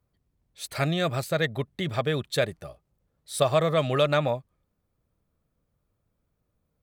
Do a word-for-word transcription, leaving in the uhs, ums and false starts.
ସ୍ଥାନୀୟ ଭାଷାରେ ଗୁଟ୍ଟୀ ଭାବେ ଉଚ୍ଚାରିତ, ସହରର ମୂଳ ନାମ